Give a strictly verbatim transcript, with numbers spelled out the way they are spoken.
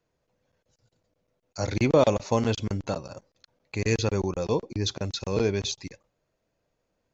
Arriba a la font esmentada, que és abeurador i descansador de bestiar.